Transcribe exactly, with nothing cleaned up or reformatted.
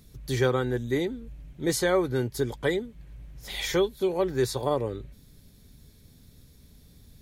Ttejra n llim, mi s-ɛawden ttelqim, teḥceḍ tuɣal d isɣaren.